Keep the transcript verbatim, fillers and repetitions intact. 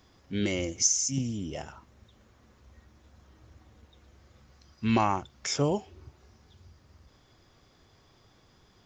Mesia. Mahlo